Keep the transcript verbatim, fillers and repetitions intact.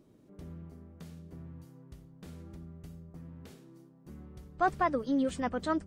Podpadł im już na początku